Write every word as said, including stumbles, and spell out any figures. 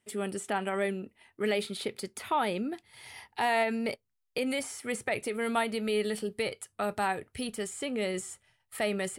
to understand our own relationship to time. Um, in this respect, it reminded me a little bit about Peter Singer's famous